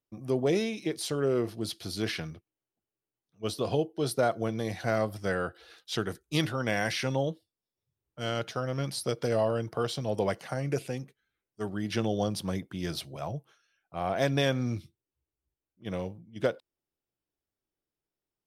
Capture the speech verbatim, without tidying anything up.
the way it sort of was positioned was the hope was that when they have their sort of international uh, tournaments that they are in person, although I kind of think the regional ones might be as well. Uh, and then, you know, you got